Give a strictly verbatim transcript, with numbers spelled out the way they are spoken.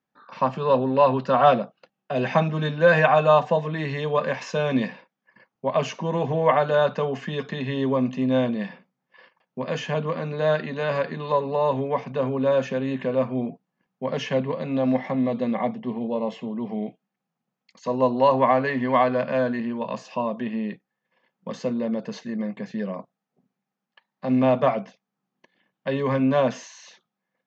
حفظه الله تعالى: الحمد لله على فضله وإحسانه، وأشكره على توفيقه وامتنانه، وأشهد أن لا إله إلا الله وحده لا شريك له، وأشهد أن محمدا عبده ورسوله صلى الله عليه وعلى آله وأصحابه وسلم تسليما كثيرا. أما بعد، أيها الناس،